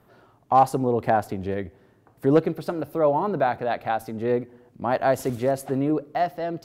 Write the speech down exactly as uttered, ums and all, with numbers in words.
Awesome little casting jig. If you're looking for something to throw on the back of that casting jig, might I suggest the new F M